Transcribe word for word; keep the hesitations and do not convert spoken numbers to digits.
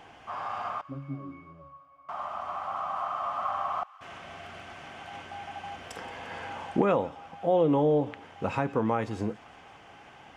Well, all in all, the Hypermite is an